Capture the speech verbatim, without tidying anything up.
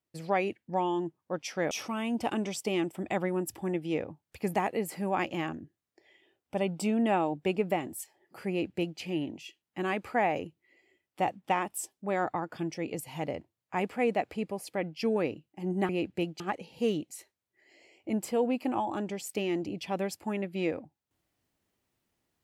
is right, wrong, or true. Trying to understand from everyone's point of view, because that is who I am. But I do know big events create big change. And I pray that that's where our country is headed. I pray that people spread joy and not create big, not hate, until we can all understand each other's point of view.